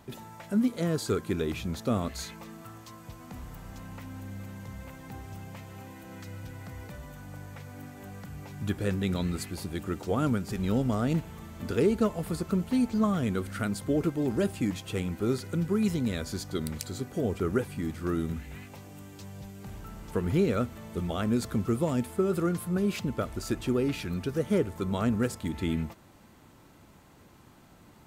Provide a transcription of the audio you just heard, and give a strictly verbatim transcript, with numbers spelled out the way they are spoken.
and the air circulation starts. Depending on the specific requirements in your mine, Dräger offers a complete line of transportable refuge chambers and breathing air systems to support a refuge room. From here, the miners can provide further information about the situation to the head of the mine rescue team.